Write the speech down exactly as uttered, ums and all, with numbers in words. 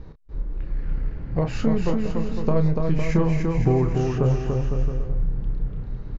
Ошибок станет еще больше.